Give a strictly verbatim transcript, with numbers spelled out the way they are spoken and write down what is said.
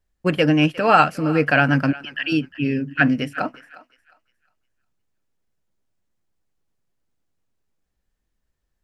降りたくない人は、その上からなんか見てたりっていう感じですか？